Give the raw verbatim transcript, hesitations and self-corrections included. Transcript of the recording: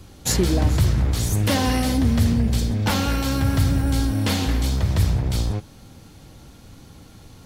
possible.